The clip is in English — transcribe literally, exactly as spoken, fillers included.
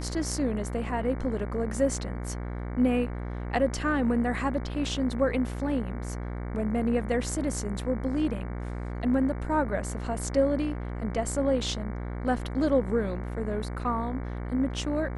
just as soon as they had a political existence, nay, at a time when their habitations were in flames, when many of their citizens were bleeding, and when the progress of hostility and desolation left little room for those calm and mature